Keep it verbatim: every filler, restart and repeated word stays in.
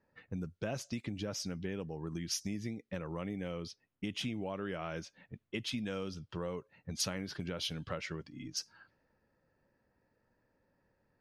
And the best decongestant available relieves sneezing and a runny nose, itchy, watery eyes, an itchy nose and throat, and sinus congestion and pressure with ease.